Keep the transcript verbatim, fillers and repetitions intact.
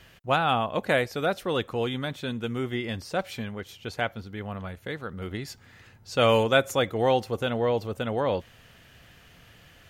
Wow. Okay, so that's really cool. You mentioned the movie Inception, which just happens to be one of my favorite movies. So that's like worlds within a world within a world.